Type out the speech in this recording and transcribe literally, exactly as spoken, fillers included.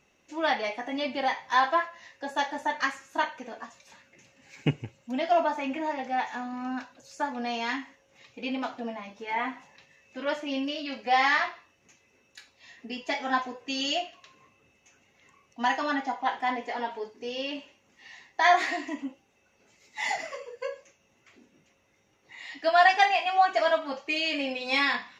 pula dia katanya biar apa kesan-kesan abstrak gitu, abstrak. Bunda kalau bahasa Inggris agak uh, susah Bunda ya, jadi ini maklumin aja. Terus ini juga dicat warna putih. Kemarin kan warna coklat kan, dicat warna putih. Tar kemarin kan ini mau cat warna putih ininya.